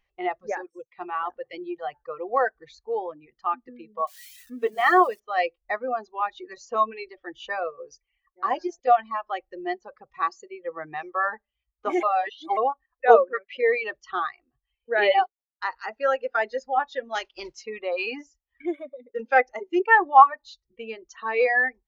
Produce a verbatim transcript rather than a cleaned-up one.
an episode yes. would come out, but then you'd like go to work or school and you'd talk mm-hmm. to people. Mm-hmm. But now it's like everyone's watching. There's so many different shows. Yeah. I just don't have like the mental capacity to remember the whole show no. over a period of time. Right. You know, I, I feel like if I just watch them like in two days, in fact, I think I watched the entire